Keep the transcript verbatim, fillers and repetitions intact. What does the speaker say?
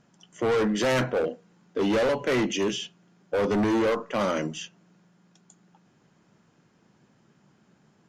For example, the Yellow Pages or the New York Times.